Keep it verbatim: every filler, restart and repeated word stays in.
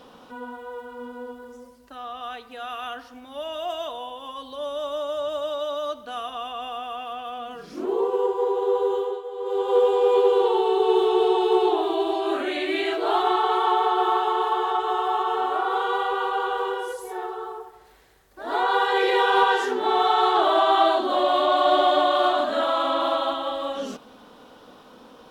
Та я ж молода, журилася, та я ж молода.